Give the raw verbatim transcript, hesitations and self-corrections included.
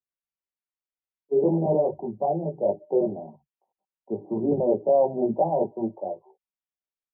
És una de les companyes de Pena, que sovint estava muntant al seu carro.